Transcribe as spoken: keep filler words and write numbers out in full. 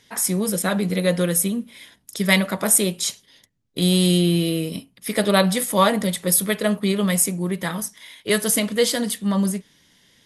que se usa, sabe? Entregador assim, que vai no capacete. E fica do lado de fora, então, tipo, é super tranquilo, mais seguro e tal. Eu tô sempre deixando, tipo, uma musiquinha